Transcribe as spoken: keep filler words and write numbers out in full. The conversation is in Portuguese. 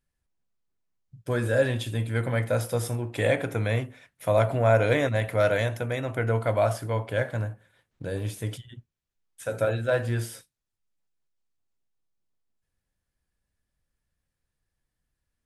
Pois é, a gente tem que ver como é que tá a situação do Queca também. Falar com o Aranha, né? Que o Aranha também não perdeu o cabaço igual o Queca, né? Daí a gente tem que se atualizar disso.